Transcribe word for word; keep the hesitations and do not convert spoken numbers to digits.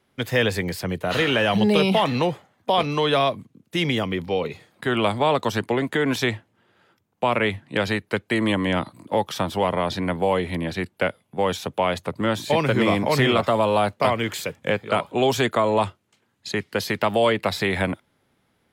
nyt Helsingissä mitään rillejä, mutta niin. toi pannu, pannu ja timjami voi. Kyllä, valkosipulin kynsi, pari ja sitten timjamia oksan suoraan sinne voihin ja sitten voissa paistat myös on sitten hyvä, niin sillä hyvä. tavalla, että, että lusikalla sitten sitä voita siihen